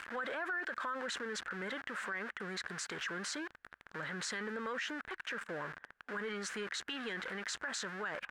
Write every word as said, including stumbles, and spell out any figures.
Whatever the congressman is permitted to frank to his constituency, let him send in the motion picture form when it is the expedient and expressive way.